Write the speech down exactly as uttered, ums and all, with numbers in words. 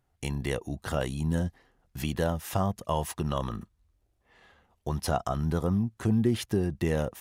in der Ukraine wieder Fahrt aufgenommen. Unter anderem kündigte der